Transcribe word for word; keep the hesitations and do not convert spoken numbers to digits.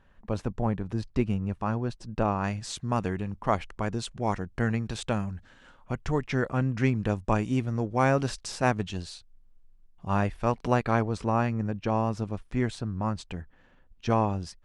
What's the point of this digging if I was to die, smothered and crushed by this water turning to stone, a torture undreamed of by even the wildest savages? I felt like I was lying in the jaws of a fearsome monster, jaws